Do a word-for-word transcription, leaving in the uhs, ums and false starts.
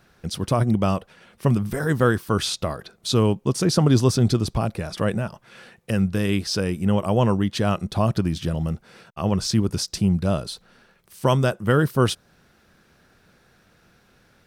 And so we're talking about from the very, very first start. So let's say somebody's listening to this podcast right now and they say, you know what, I want to reach out and talk to these gentlemen. I want to see what this team does. From that very first